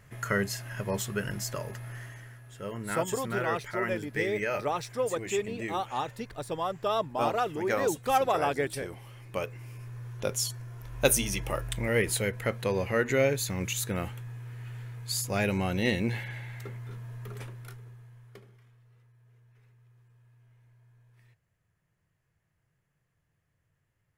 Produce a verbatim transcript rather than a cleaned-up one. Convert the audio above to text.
cards have also been installed. So now it's just a matter of powering this baby up. રાષ્ટ્રો વચ્ચેની આ આર્થિક અસમાનતા મારા લોહીને ઉકાળવા લાગે છે. But that's that's the easy part. All right, so I prepped all the hard drives, so I'm just gonna slide them on in.